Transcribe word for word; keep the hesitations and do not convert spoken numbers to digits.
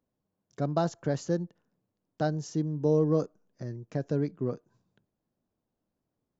Gambas Crescent Tan Sim Boh Road and Caterick Road